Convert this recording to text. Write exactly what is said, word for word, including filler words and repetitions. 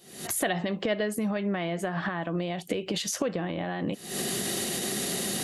Szeretném kérdezni, hogy mely ez a három érték, és ez hogyan jelenik?